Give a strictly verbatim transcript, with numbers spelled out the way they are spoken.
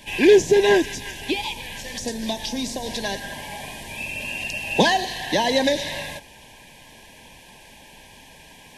Listen it! Yeah! Sending back three sound tonight. Well, yeah, you hear me?